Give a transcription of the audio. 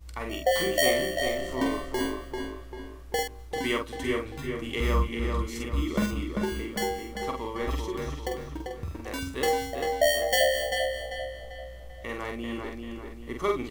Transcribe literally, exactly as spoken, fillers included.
I need two things for, for, for to be able to do the A L U C P U. I need a couple of registers, and that's this, this, this, and I need, I need a program.